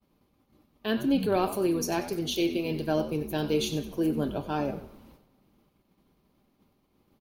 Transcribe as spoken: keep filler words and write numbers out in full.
Anthony Garofoli was active in shaping and developing the foundation of Cleveland, Ohio.